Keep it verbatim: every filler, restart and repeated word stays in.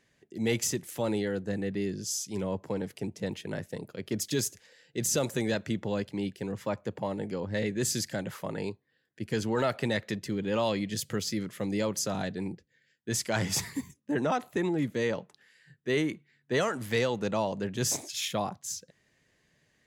it makes it funnier than it is, you know, a point of contention, I think. Like, it's just, it's something that people like me can reflect upon and go, hey, this is kind of funny, because we're not connected to it at all. You just perceive it from the outside, and this guy's, they're not thinly veiled. They, they aren't veiled at all. They're just shots.